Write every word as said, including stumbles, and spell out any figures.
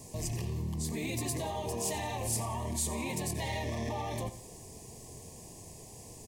Sweetest notes and saddest songs, sweetest and immortal.